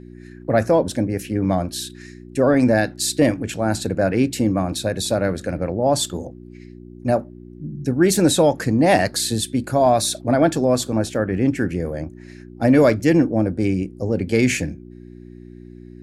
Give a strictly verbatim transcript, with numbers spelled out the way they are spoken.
what I thought was going to be a few months. During that stint, which lasted about eighteen months, I decided I was going to go to law school. Now, the reason this all connects is because when I went to law school and I started interviewing, I knew I didn't want to be a litigation